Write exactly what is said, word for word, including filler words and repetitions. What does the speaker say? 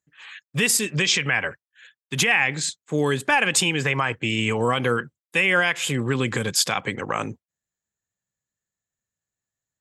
this this should matter. The Jags, for as bad of a team as they might be, or under, they are actually really good at stopping the run.